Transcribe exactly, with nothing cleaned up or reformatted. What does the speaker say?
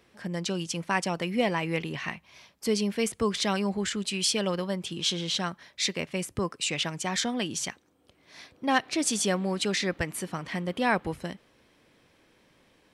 可能就已经发酵得越来越厉害。最近 Facebook 上用户数据泄露的问题，事实上是给 Facebook 雪上加霜了一下。那这期节目就是本次访谈的第二部分。